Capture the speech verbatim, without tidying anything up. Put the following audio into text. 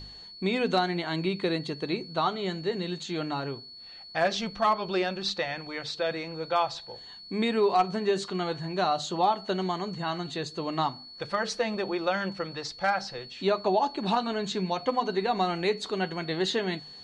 మీరు దానిని అంగీకరించితిరి, దాని యందే నిలిచి ఉన్నారు. As you probably understand, we are studying the gospel. మీరు అర్థం చేసుకున్న విధంగా సువార్తను మనం ధ్యానం చేస్తూ ఉన్నాం. The first thing that we learn from this passage, ఈ యొక్క వాక్య భాగం నుంచి మొట్టమొదటిగా మనం నేర్చుకున్నటువంటి విషయం